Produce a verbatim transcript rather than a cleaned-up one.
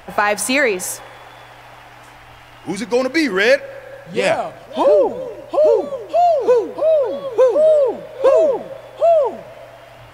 Five series. Who's it gonna be, Red? Yeah. Who? Who? Who? Who? Who? Who? Who?